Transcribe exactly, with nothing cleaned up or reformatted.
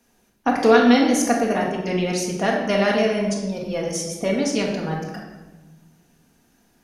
Actualment és catedràtic d'universitat de l'àrea d'Enginyeria de Sistemes i Automàtica.